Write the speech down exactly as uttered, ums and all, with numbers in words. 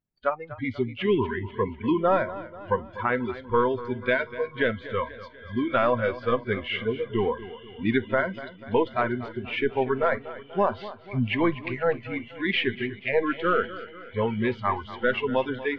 Stunning piece of jewelry from Blue Nile. From timeless pearls to dazzling gemstones, Blue Nile has something she'll adore. Need it fast? Most items can ship overnight. Plus, enjoy guaranteed free shipping and returns. Don't miss our special Mother's Day